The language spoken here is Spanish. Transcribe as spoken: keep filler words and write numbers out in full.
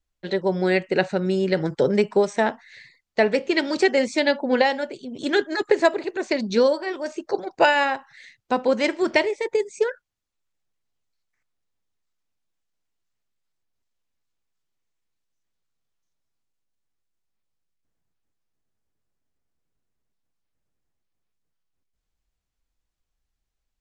el riesgo de muerte, la familia, un montón de cosas. Tal vez tienes mucha tensión acumulada, ¿no te- y, y no, no has pensado, por ejemplo, hacer yoga, algo así como para poder botar esa tensión.